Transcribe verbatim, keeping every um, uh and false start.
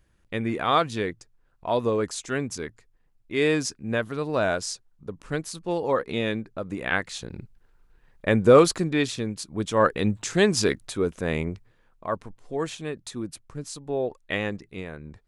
And the object, although extrinsic, is nevertheless the principle or end of the action. And those conditions which are intrinsic to a thing are proportionate to its principle and end.